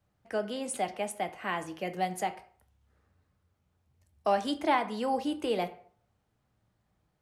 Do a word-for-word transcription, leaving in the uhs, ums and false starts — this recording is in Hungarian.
A génszerkesztett házi kedvencek. A Hitrádió hitélet